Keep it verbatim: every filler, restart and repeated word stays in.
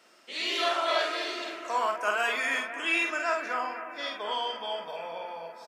Quant à la huppe, prime l'argent et bon, bon, bon.